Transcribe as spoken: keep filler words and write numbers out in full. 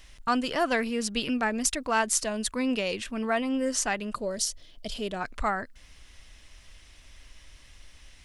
On the other, he was beaten by Mister Gladstone's Greengage when running the deciding course at Haydock Park.